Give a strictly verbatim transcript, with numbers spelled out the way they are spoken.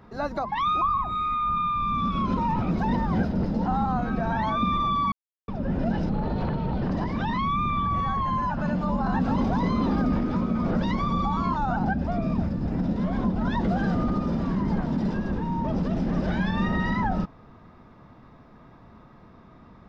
Let's go. Oh God.